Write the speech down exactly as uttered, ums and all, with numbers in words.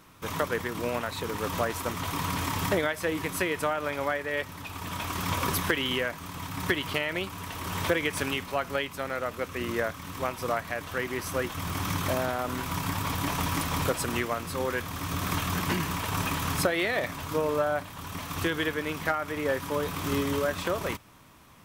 They're probably a bit worn, I should have replaced them. Anyway, so you can see it's idling away there. It's pretty, uh, pretty cammy. Got to get some new plug leads on it. I've got the uh, ones that I had previously. Um, got some new ones ordered. So yeah, we'll uh, do a bit of an in-car video for you uh, shortly.